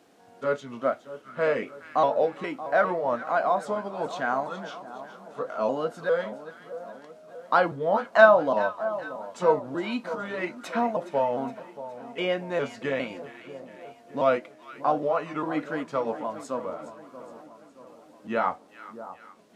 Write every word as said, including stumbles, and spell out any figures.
Dutch and Dutch. Hey, uh, okay, everyone, I also have a little challenge for Ella today. I want Ella to recreate telephone in this game. Like, I want you to recreate telephone so bad. Yeah.